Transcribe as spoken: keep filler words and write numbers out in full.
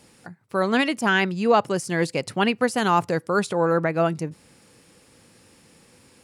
For a limited time, U Up listeners get twenty percent off their first order by going to